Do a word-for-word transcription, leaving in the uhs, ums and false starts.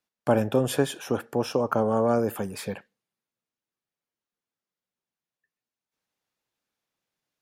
Para entonces su esposo acababa de fallecer.